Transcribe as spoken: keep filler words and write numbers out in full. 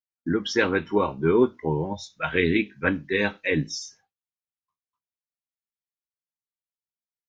L'Observatoire de Haute-Provence par Eric Walter Elst.